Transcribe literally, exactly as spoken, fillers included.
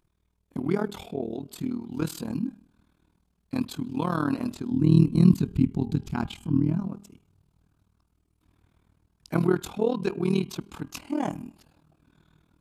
And we are told to listen and to learn and to lean into people detached from reality. And we're told that we need to pretend